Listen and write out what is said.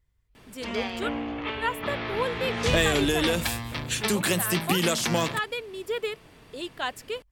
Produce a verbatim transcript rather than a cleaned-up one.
যে লোকজন রাস্তার কোল দিয়ে তুই গৃনst die Pila Schmuck তাদের নিজেদের এই কাজকে